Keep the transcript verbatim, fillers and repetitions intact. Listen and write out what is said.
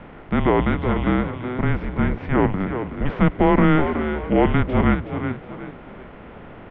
de la legile prezidențiale. Mi se pare o alegere